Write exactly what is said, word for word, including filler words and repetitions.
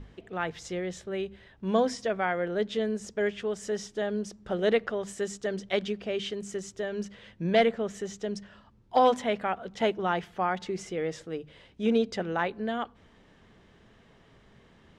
life seriously. Most of our religions, spiritual systems, political systems, education systems, medical systems, all take, our, take life far too seriously. You need to lighten up.